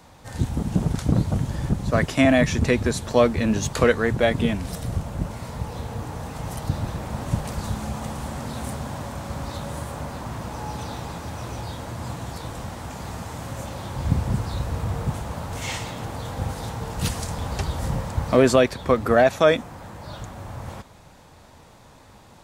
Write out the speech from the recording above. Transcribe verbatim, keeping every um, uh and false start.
So I can actually take this plug and just put it right back in. I always like to put graphite